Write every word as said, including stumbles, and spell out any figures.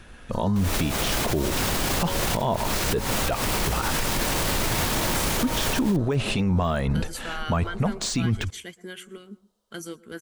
On the beach called "Ha-ha," said the duck black, which to a waking mind might not seem to... Schlecht in der Schule. Also